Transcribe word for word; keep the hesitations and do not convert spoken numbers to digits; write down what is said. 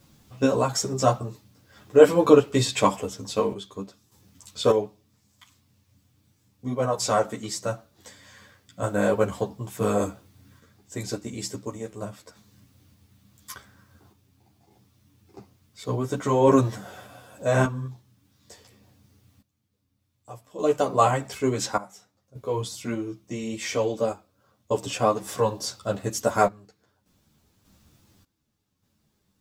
Little accidents happen. But everyone got a piece of chocolate, and so it was good. So we went outside for Easter and uh, went hunting for things that the Easter Bunny had left. So with the drawing, um, I've put like that line through his hat that goes through the shoulder of the child in front and hits the hand.